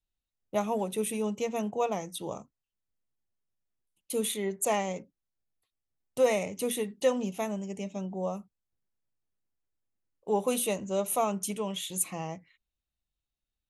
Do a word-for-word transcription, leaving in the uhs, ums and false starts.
然后我就是用电饭锅来做，就是在，对，就是蒸米饭的那个电饭锅，我会选择放几种食材，